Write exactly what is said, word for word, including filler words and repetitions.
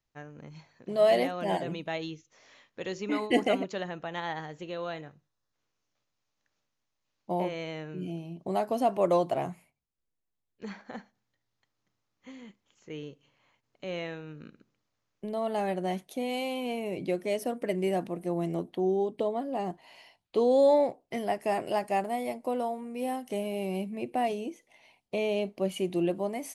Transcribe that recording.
carne. No Le eres hago honor a mi tan. país. Pero sí me gustan mucho las empanadas, así que bueno. Ok, Em, una cosa por otra. sí. Em, No, la verdad es que yo quedé sorprendida porque, bueno, tú tomas la, tú en la, car- la carne allá en Colombia, que es mi país, eh, pues si tú le pones